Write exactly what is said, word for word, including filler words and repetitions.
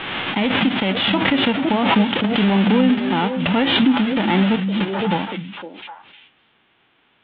Als die seldschukkische Vorhut auf die Mongolen traf, täuschten diese einen Rückzug vor.